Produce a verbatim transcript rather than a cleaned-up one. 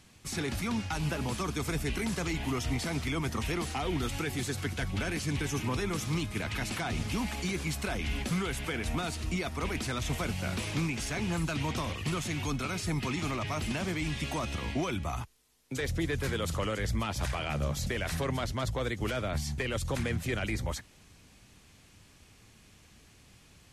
Selección Andalmotor te ofrece treinta vehículos Nissan kilómetro cero a unos precios espectaculares entre sus modelos Micra, Qashqai, Juke y X-Trail. No esperes más y aprovecha las ofertas. Nissan Andalmotor. Nos encontrarás en Polígono La Paz, nave veinticuatro, Huelva. Despídete de los colores más apagados, de las formas más cuadriculadas, de los convencionalismos.